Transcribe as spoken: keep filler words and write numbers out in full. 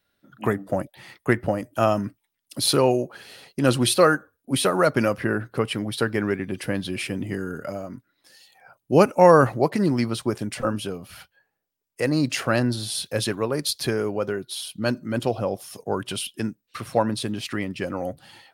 Great point. Great point. Um, so, you know, as we start, we start wrapping up here, Coach, and we start getting ready to transition here. Um, what are, what can you leave us with in terms of any trends as it relates to whether it's men- mental health or just in performance industry in general?